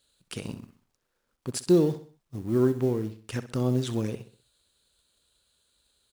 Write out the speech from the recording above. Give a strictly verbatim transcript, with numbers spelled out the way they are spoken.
came. But still, the weary boy kept on his way.